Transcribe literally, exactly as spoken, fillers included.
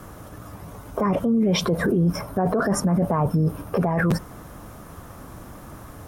در این رشته توییت و دو قسمت بعدی که در روز